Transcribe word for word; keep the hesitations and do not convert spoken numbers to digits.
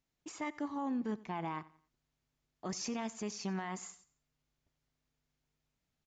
対策本部からお知らせします。